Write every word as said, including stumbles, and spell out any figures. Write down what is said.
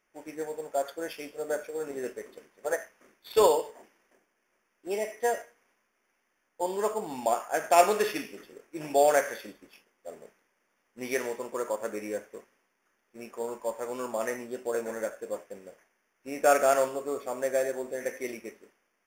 কুটিদের মতন কাজ করে সেইগুলো ব্যবসা করে নিজেদের পেট চালাচ্ছে। মানে সো এর একটা অন্যরকম, আর তার মধ্যে শিল্পী ছিল, ইনবর্ন একটা শিল্পী ছিল তার মধ্যে, নিজের মতন করে কথা বেরিয়ে আসতো, তিনি কোনো কথাগুলোর মানে নিজে পড়ে মনে রাখতে পারতেন না, তিনি তার গান অন্য কেউ সামনে গাইলে বলতেন এটা কে লিখেছে,